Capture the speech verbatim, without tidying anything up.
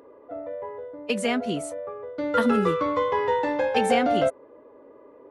Exam piece. Harmonie. Exam piece.